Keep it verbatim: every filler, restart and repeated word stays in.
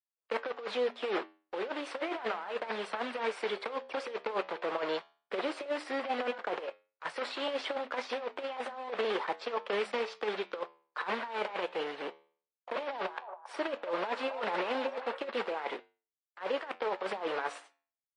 ひゃくごじゅうきゅう、およびそれらの間に散在する超巨星等とともに、ペルセウス腕の中で、アソシエーションカシオペア座 オービーはち を形成していると考えられている。これらは、すべて同じような年齢と距離である。ありがとうございます。